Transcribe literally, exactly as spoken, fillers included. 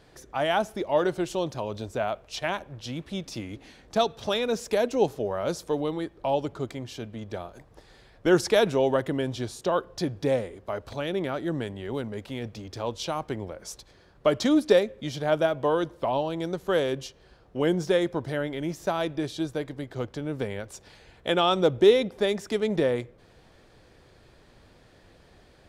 I asked the artificial intelligence app Chat G P T to help plan a schedule for us for when we, all the cooking should be done. Their schedule recommends you start today by planning out your menu and making a detailed shopping list. By Tuesday, you should have that bird thawing in the fridge. Wednesday, preparing any side dishes that could be cooked in advance. And on the big Thanksgiving day,